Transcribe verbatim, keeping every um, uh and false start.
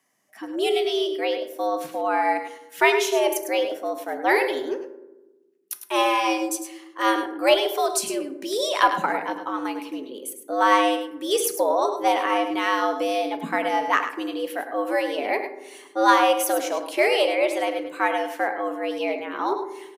community, grateful for friendships, grateful for learning, and um, grateful to be a part of online communities like B-School that I've now been a part of that community for over a year, like Social Curators that I've been part of for over a year now,